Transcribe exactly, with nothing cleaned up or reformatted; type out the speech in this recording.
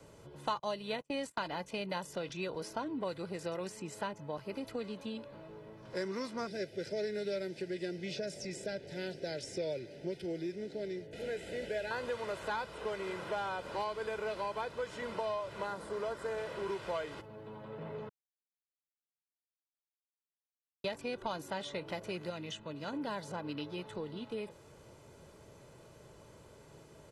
فعالیت صنعت نساجی استان با دو هزار و سیصد واحد تولیدی. امروز من افتخار اینو دارم که بگم بیش از سیصد طرح در سال ما تولید میکنیم. تونستیم برندمون رو ثبت کنیم و قابل رقابت باشیم با محصولات اروپایی. پانصد شرکت دانش بنیان در زمینه تولید